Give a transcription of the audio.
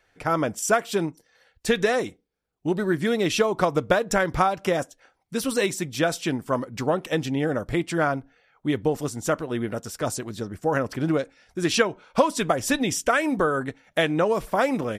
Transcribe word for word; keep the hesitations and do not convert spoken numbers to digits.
comment section. Today, we'll be reviewing a show called The Bedtime Podcast. This was a suggestion from Drunk Engineer in our Patreon. We have both listened separately. We have not discussed it with each other beforehand. Let's get into it. There's a show hosted by Sydney Steinberg and Noah Feindling.